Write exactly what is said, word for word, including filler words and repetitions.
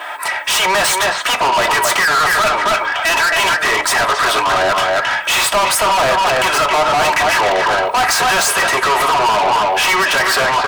She missed people might get scared or threatened, and her guinea pigs have a prison riot. She stops the riot but gives up on mind control. Lex suggests they take over the world. She rejects him,